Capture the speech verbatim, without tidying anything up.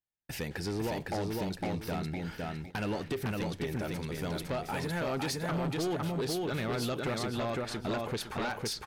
I think, because there's a lot of odd things being done, being done, and a lot of different things being done from the films. But I don't know. I'm just, I'm on board. I mean, I love Jurassic Park. I love Chris Pratt.